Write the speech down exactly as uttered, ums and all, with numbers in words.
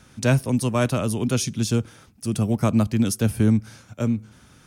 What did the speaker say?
Death und so weiter, also unterschiedliche so Tarotkarten, nach denen ist der Film. Ähm,